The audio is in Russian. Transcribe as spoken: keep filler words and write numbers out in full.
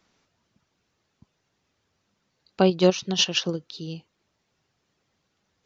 пойдешь на шашлыки